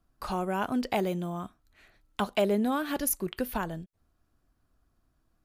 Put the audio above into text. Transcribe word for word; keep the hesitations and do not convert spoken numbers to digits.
Cora und Eleanor. Auch Eleanor hat es gut gefallen.